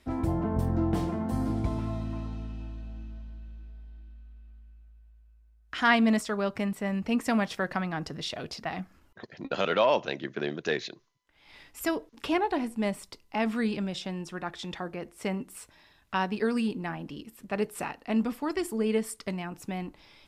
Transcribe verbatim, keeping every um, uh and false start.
Hi, Minister Wilkinson. Thanks so much for coming on to the show today. Not at all. Thank you for the invitation. So Canada has missed every emissions reduction target since uh, the early nineties that it set. And before this latest announcement,